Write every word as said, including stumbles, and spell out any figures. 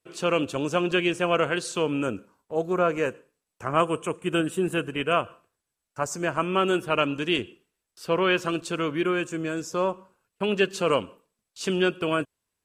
처럼 정상적인 생활을 할 수 없는 억울하게 당하고 쫓기던 신세들이라 가슴에 한많은 사람들이 서로의 상처를 위로해 주면서 형제처럼 십 년 동안